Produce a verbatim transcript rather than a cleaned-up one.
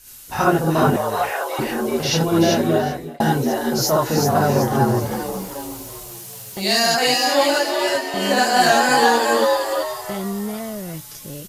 سبحانك اللهم وبحمدك أشهد أن لا إله إلا أنت أستغفرك وأتوب إليك. يا أيها الذين آمنوا